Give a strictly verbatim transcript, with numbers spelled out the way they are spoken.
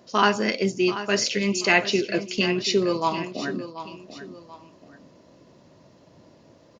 Plaza is the equestrian statue of King Chulalongkorn.